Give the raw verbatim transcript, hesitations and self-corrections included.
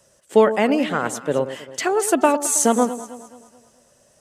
For any hospital, tell us about some of